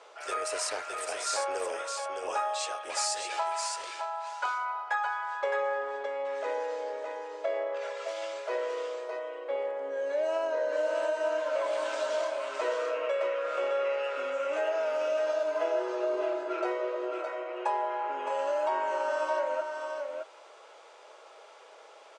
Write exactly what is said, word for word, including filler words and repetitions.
There is a sacrifice, no one shall be saved.